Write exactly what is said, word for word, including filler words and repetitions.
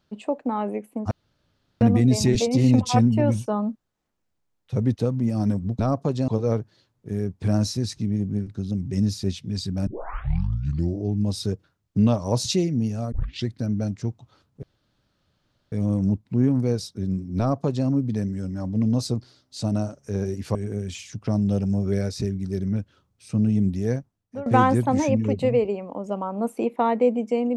Çok naziksin Hani canım beni benim. Beni seçtiğin için bu güz- şımartıyorsun. tabii tabii yani bu ne yapacağım bu kadar e, prenses gibi bir kızın beni seçmesi, ben olması, bunlar az şey mi ya? Gerçekten ben çok e, mutluyum ve s- e, ne yapacağımı bilemiyorum. Yani bunu nasıl sana e, ifade, şükranlarımı veya sevgilerimi sunayım diye Dur ben epeydir sana ipucu düşünüyorum. vereyim o zaman. Nasıl ifade edeceğini